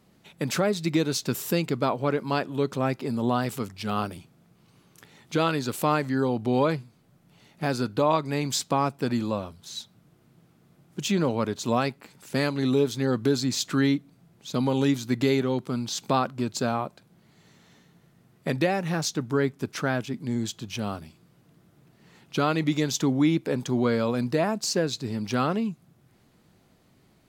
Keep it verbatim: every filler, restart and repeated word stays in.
and tries to get us to think about what it might look like in the life of Johnny. Johnny's a five-year-old boy, has a dog named Spot that he loves. But you know what it's like. Family lives near a busy street. Someone leaves the gate open. Spot gets out. And Dad has to break the tragic news to Johnny. Johnny begins to weep and to wail, and Dad says to him, "Johnny,